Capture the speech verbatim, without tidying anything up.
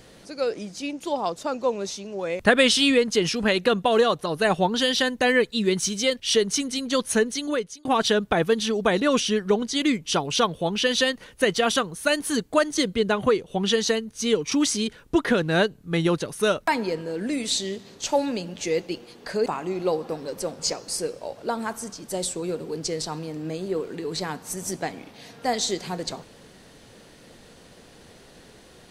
这个已经做好串供的行为。台北市议员简舒培更爆料，早在黄珊珊担任议员期间，沈庆金就曾经为金华城百分之五百六十容积率找上黄珊珊，再加上三次关键便当会，黄珊珊皆有出席，不可能没有角色。扮演了律师聪明绝顶、可法律漏洞的这种角色哦，让他自己在所有的文件上面没有留下只字半语，但是他的角。